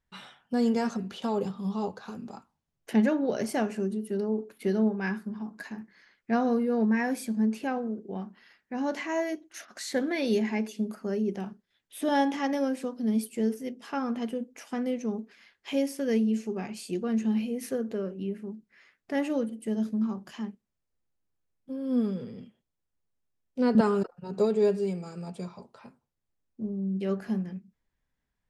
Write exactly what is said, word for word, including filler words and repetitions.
那应该很漂亮，很好看吧？反正我小时候就觉得觉得我妈很好看，然后因为我妈又喜欢跳舞，然后她穿审美也还挺可以的。虽然她那个时候可能觉得自己胖，她就穿那种黑色的衣服吧，习惯穿黑色的衣服，但是我就觉得很好看。嗯，那当然了，都觉得自己妈妈最好看。嗯，有可能。